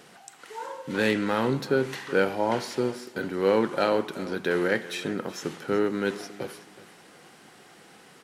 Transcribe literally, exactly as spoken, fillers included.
They mounted their horses and rode out in the direction of the pyramids of